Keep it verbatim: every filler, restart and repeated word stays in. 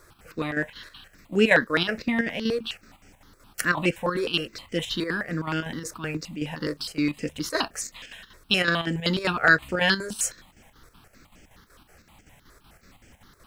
where we are grandparent age. I'll be forty-eight this year, and Ronna is going to be headed to fifty-six. And many of our friends